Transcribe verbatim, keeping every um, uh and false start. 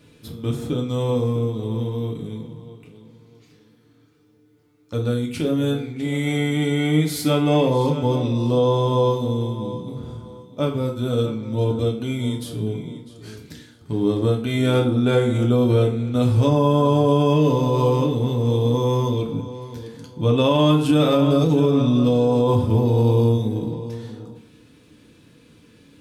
بثنائك عليك مني سلام الله أبدا ما بقيت وبقي الليل والنهار ولا جعله الله